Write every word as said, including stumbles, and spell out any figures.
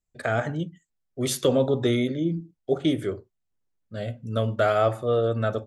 carne, o estômago dele horrível, né? Não dava nada